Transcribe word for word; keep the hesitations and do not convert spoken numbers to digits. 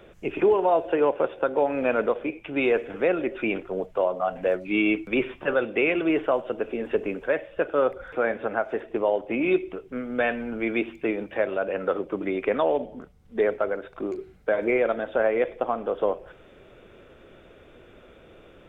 I fjol var alltså jag första gången och då fick vi ett väldigt fint mottagande. Vi visste väl delvis alltså att det finns ett intresse för, för en sån här festivaltyp, men vi visste ju inte heller ändå hur publiken och deltagare skulle reagera. Men så här i efterhand då så